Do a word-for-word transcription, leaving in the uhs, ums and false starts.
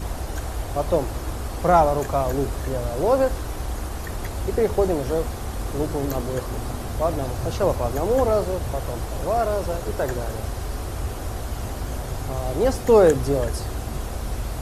Потом правая рука лук, левая ловит. И переходим уже к луку на обоих руках. По одному. Сначала по одному разу, потом по два раза и так далее. Не стоит делать